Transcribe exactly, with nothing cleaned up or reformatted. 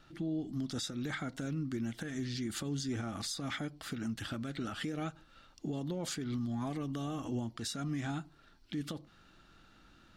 متسلحة بنتائج فوزها الساحق في الانتخابات الأخيرة وضعف المعارضة وانقسامها لتطبيق